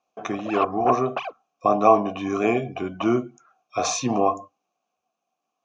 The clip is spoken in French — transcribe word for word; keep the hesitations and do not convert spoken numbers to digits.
accueilli à Bourges pendant une durée de deux à six mois.